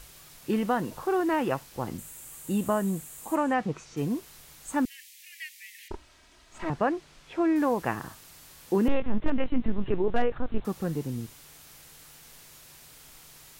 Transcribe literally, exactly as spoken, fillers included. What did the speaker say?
일 번 코로나 여권, 이 번 코로나 백신, 삼 번 사 번 욜로가. 오늘 당첨되신 두 분께 모바일 커피 쿠폰 드립니다.